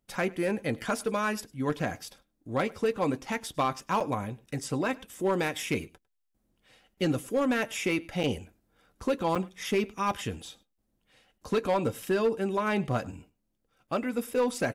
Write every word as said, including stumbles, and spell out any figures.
typed in and customized your text. Right-click on the text box outline and select Format Shape. In the Format Shape pane, click on Shape Options. Click on the Fill in Line button. Under the Fill section,